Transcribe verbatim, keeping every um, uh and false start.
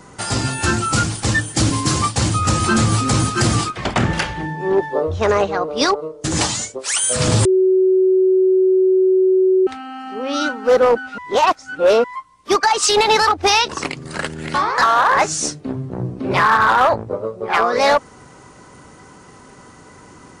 Can I help you? Three little pigs. Yes, pig. You guys seen any little pigs? Us? No. No little